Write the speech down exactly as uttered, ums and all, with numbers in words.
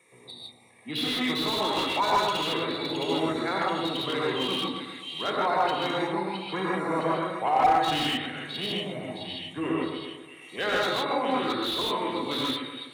You see, for some of the finest tomatoes, although in Apple's tomato soup, red black tomatoes, spring butter, five seasons. Mmm, good. Yes, those are so delicious.